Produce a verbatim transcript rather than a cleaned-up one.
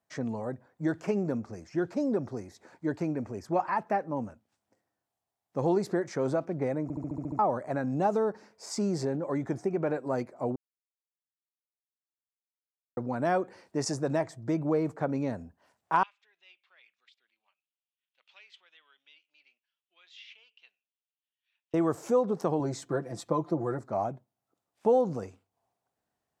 Lord, your kingdom, please, your kingdom, please, your kingdom, please. Well, at that moment, the Holy Spirit shows up again in power, and another season, or you could think about it like a one out. This is the next big wave coming in. After they prayed, verse thirty-one, the place where they were meeting was shaken. They were filled with the Holy Spirit and spoke the word of God boldly.